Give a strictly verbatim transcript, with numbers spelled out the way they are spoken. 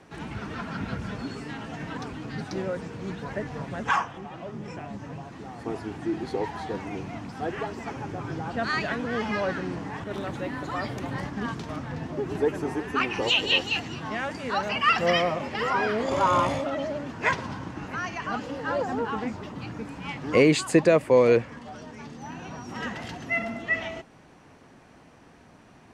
Ich weiß nicht, wie ich aufgestanden bin. Ich habe dich angerufen heute, Viertel nach sechs, da warst du noch nicht wach. sechs Uhr siebzehn und aufgestanden. Ja, okay, dann ja. Echt zittervoll.